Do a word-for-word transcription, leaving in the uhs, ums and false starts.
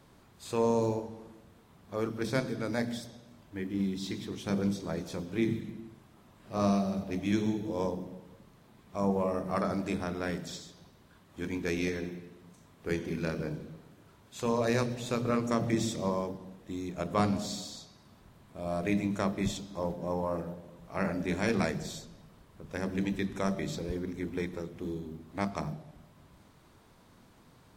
So I will present in the next maybe six or seven slides a brief uh, review of our R and D highlights during the year twenty eleven. So I have several copies of the advanced uh, reading copies of our R and D highlights, but I have limited copies that I will give later to Naka.